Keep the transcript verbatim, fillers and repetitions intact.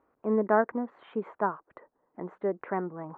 In the darkness she stopped and stood trembling.